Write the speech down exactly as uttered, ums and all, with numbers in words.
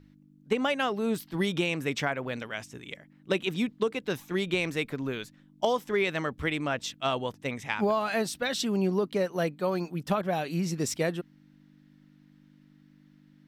they might not lose three games they try to win the rest of the year. Like, if you look at the three games they could lose, all three of them are pretty much, uh, well, things happen. Well, especially when you look at, like, going, we talked about how easy the schedule